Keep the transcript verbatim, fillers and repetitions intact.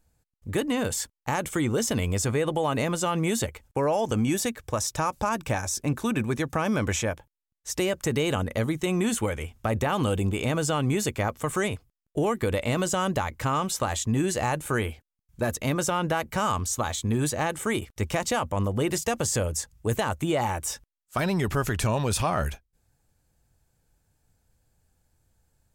Good news. Ad-free listening is available on Amazon Music for all the music plus top podcasts included with your Prime membership. Stay up to date on everything newsworthy by downloading the Amazon Music app for free or go to amazon.com slash news ad free. That's amazon.com slash news ad free to catch up on the latest episodes without the ads. Finding your perfect home was hard,